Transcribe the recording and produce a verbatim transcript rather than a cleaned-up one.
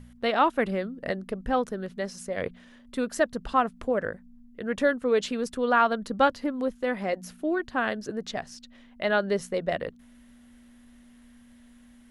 They offered him, and compelled him, if necessary, to accept a pot of porter, in return for which he was to allow them to butt him with their heads four times in the chest, and on this they betted.